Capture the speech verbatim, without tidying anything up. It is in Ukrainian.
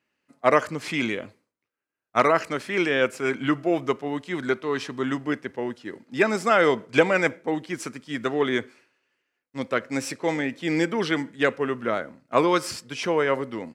арахнофілія. Арахнофілія – це любов до павуків для того, щоб любити павуків. Я не знаю, для мене павуки – це такі доволі, ну так, насікомі, які не дуже я полюбляю. Але ось до чого я веду.